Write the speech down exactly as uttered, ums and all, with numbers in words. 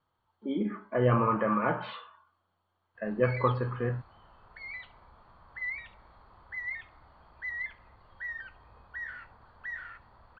If I am on the match, I just concentrate.